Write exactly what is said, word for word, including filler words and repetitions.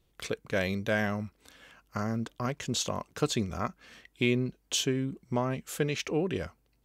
clip gain down, and I can start cutting that into my finished audio.